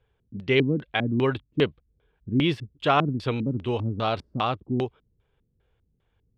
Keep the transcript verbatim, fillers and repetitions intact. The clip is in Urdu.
ڈیوڈ ایڈورڈ چپ ریس چار دسمبر دو ہزار سات کو